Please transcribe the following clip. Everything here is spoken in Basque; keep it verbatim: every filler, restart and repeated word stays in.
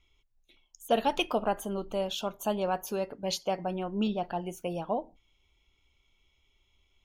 Zergatik kobratzen dute sortzaile batzuek besteak baino milaka aldiz gehiago?